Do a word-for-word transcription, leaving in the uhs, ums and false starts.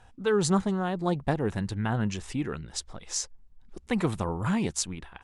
There is nothing I'd like better than to manage a theater in this place. But think of the riots we'd have.